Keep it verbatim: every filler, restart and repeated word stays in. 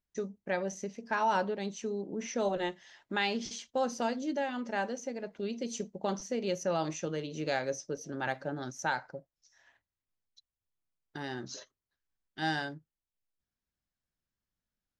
para você ficar lá durante o, o show, né? Mas, pô, só de dar a entrada ser gratuita, tipo, quanto seria, sei lá, um show da Lady Gaga se fosse no Maracanã, saca? É, é,